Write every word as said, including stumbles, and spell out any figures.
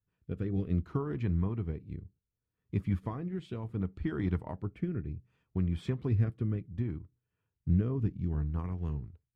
that they will encourage and motivate you. If you find yourself in a period of opportunity when you simply have to make do, know that you are not alone.